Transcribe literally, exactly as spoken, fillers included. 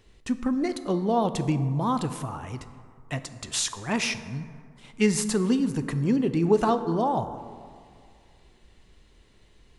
To permit a law to be modified at discretion is to leave the community without law.